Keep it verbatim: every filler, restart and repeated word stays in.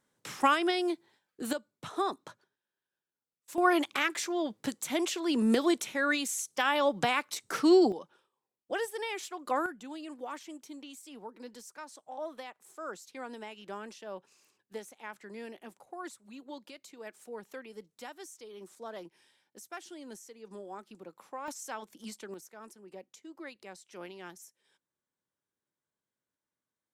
priming the pump for an actual potentially military-style backed coup. What is the National Guard doing in Washington, D C? We're going to discuss all that first here on the Maggie Dawn Show this afternoon. And of course, we will get to at four thirty the devastating flooding, especially in the city of Milwaukee, but across southeastern Wisconsin. We got two great guests joining us.